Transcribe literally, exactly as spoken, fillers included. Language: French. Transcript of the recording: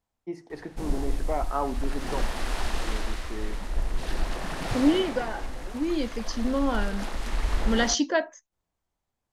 Est-ce est-ce que tu peux me donner, je sais pas, un ou deux exemples de de ces Oui, bah, oui, effectivement, heu, bon, la chicotte.